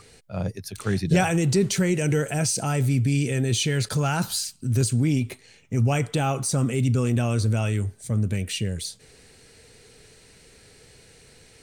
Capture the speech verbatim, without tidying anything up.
Uh, it's a crazy day. Yeah, and it did trade under S I V B, and as shares collapsed this week, it wiped out some eighty billion dollars of value from the bank shares.